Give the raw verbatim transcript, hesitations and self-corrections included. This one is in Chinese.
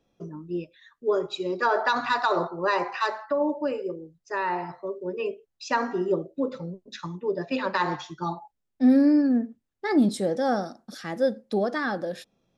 能力，我觉得当他到了国外，他都会有在和国内相比有不同程度的非常大的提高。嗯，那你觉得孩子多大的